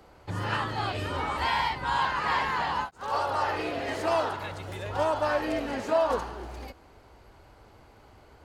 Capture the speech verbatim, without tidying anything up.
Chowalimy rząd! Chowalimy rząd!